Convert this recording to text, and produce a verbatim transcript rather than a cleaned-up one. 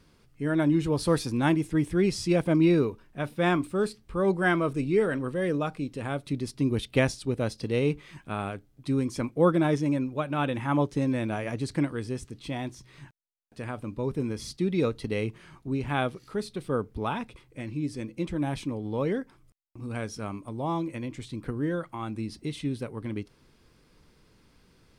Here on Unusual Sources ninety-three point three C F M U F M, first program of the year, and we're very lucky to have two distinguished guests with us today, uh, doing some organizing and whatnot in Hamilton, and I, I just couldn't resist the chance to have them both in the studio today. We have Christopher Black, and he's an international lawyer who has um, a long and interesting career on these issues that we're going to be